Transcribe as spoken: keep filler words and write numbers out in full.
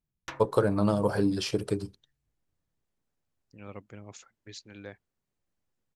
بفكر ان انا اروح الشركة دي. يا ربنا يوفقك بإذن الله.